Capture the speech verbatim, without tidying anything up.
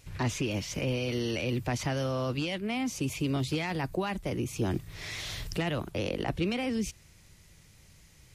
Así es, el, el pasado viernes hicimos ya la cuarta edición. Claro, eh, la primera edición